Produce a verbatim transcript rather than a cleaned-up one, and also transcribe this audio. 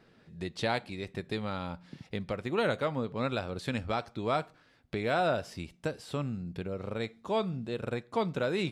de Chuck y de este tema en particular. Acabamos de poner las versiones back to back pegadas y está, son pero recontra, recontra